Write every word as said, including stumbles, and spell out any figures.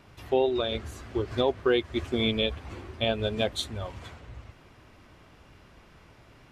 full length with no break between it and the next note.